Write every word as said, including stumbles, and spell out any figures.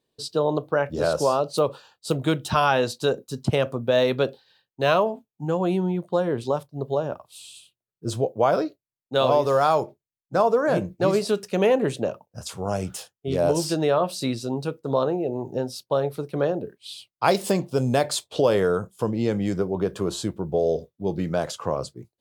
still on the practice yes. squad. So some good ties to, to Tampa Bay. But now no E M U players left in the playoffs. Is what, Wiley? No. Oh, they're out. No, they're in. He, no, he's, he's with the Commanders now. That's right. He yes. moved in the offseason, took the money, and, and is playing for the Commanders. I think the next player from E M U that will get to a Super Bowl will be Max Crosby.